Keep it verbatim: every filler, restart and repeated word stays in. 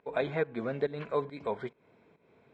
I have given the link of the official